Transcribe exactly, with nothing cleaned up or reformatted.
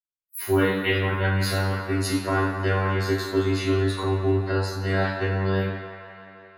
Fue el organizador principal de varias exposiciones conjuntas de arte moderno.